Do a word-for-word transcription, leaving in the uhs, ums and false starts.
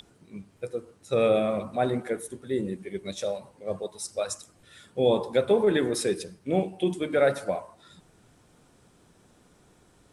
это маленькое отступление перед началом работы с кластером. Вот. Готовы ли вы с этим? Ну, тут выбирать вам.